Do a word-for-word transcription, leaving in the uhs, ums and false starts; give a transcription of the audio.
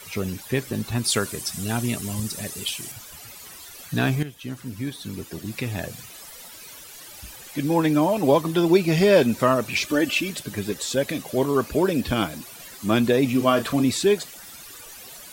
joining Fifth and Tenth Circuits, Navient loans at issue. Now here's Jim from Houston with the week ahead. Good morning all, and welcome to the week ahead, and fire up your spreadsheets because it's second quarter reporting time. Monday, July twenty-sixth.